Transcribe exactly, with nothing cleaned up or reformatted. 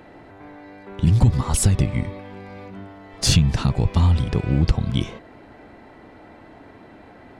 淋过马赛的雨，轻踏过巴黎的梧桐叶。